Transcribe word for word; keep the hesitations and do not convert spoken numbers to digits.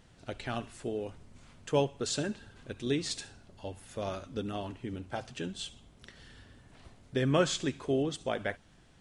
account for twelve percent at least of uh, the known human pathogens. They're mostly caused by bacteria.